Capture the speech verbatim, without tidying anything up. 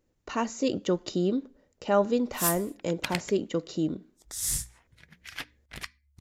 Parsick Joaquim, Kelvin Tan and Parsick Joaquim.